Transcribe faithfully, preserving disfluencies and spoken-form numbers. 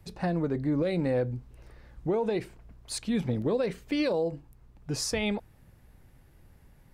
This pen with a Goulet nib, will they, excuse me, will they feel the same